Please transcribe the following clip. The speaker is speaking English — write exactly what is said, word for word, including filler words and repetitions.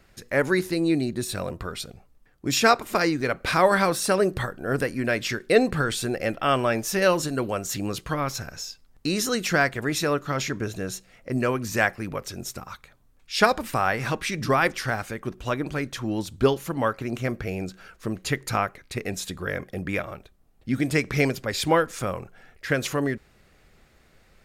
everything you need to sell in person. With Shopify, you get a powerhouse selling partner that unites your in-person and online sales into one seamless process. Easily track every sale across your business and know exactly what's in stock. Shopify helps you drive traffic with plug-and-play tools built for marketing campaigns from TikTok to Instagram and beyond. You can take payments by smartphone, transform your